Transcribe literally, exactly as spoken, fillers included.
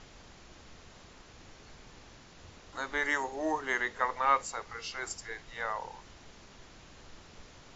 набери в гугле реинкарнация пришествие дьявола